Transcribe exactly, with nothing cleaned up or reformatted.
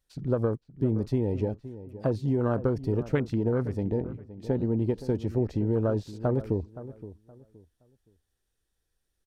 love of being the teenager, as you and I both did. At twenty, you know everything, don't you? Certainly when you get to thirty, forty, you realise how little.